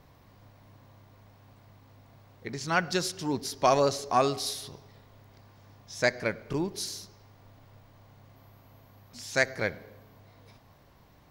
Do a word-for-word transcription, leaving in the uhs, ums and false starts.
It is not just truths, powers also. Sacred truths, sacred